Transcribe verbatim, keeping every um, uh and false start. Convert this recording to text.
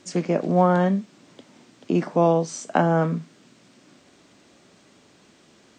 So we get one equals um,